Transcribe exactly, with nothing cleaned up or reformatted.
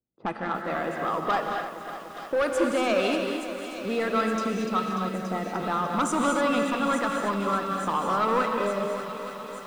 check her out there as well. But for today, we are going to be talking, like I said, about muscle building and kind of like a formula to follow if